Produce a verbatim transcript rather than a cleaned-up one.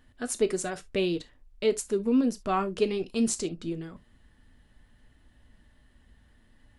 That's because I've paid. It's the woman's bargaining instinct, you know.